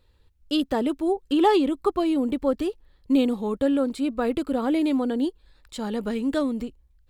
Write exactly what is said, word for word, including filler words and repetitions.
ఈ తలుపు ఇలా ఇరుక్కుపోయి ఉండిపోతే నేను హోటల్లోంచి బయటకు రాలేనేమోనని చాలా భయంగా ఉంది.